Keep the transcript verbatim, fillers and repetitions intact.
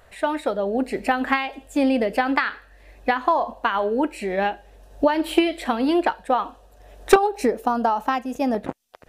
双手的五指张开，尽力的张大，然后把五指弯曲成鹰爪状，中指放到发际线的中